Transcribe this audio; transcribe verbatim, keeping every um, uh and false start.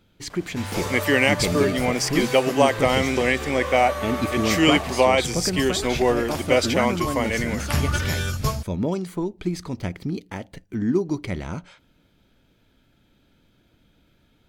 Description field. And if you're an expert and you want to ski the double black diamond or anything like that, it truly provides as a skier or snowboarder the best challenge you'll find anywhere. For more info, please contact me at Logocala